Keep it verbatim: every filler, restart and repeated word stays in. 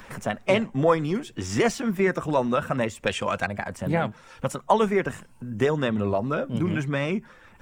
gaat zijn. En, ja. mooi nieuws, zesenveertig landen gaan deze special uiteindelijk uitzenden. Ja. Dat zijn alle veertig deelnemende landen, mm-hmm. doen dus mee.